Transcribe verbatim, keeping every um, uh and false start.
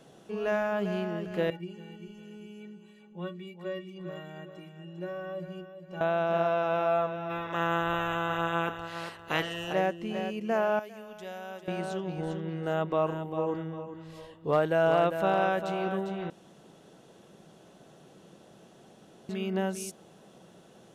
الله الكريم وبكلمات الله التامات التي لا يجاوزهن بر ولا فاجر من